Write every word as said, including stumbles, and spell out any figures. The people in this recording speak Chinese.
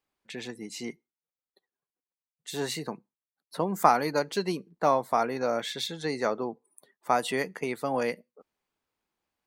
知识体系。知识系统从法律的制定到法律的实施这一角度，法学可以分为